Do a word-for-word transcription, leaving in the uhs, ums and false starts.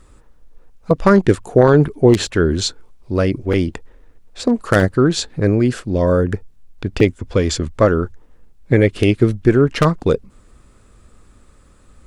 a pint of corned oysters, light weight, some crackers and leaf lard to take the place of butter, and a cake of bitter chocolate.